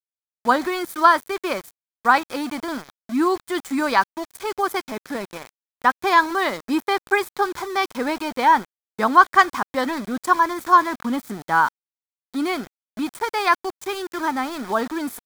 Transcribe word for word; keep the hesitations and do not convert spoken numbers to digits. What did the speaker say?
월그린스와 씨비에스, 라이트에이드 등 뉴욕주 주요 약국 세 곳의 대표에게 낙태약물 미페프리스톤 판매 계획에 대한 명확한 답변을 요청하는 서한을 보냈습니다. 이는 미 최대 약국 체인 중 하나인 월그린스가